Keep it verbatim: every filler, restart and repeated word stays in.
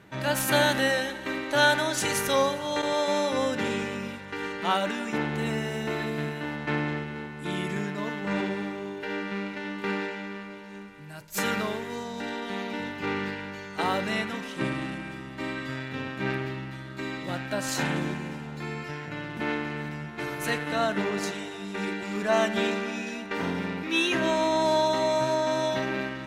重ね楽しそうに歩いているの夏の雨の日私なぜか路地裏に身を